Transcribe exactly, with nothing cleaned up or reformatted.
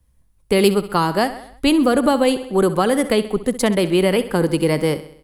தெளிவுக்காக, பின்வருபவை ஒரு வலது கை குத்துச்சண்டை வீரரைக் கருதுகிறது.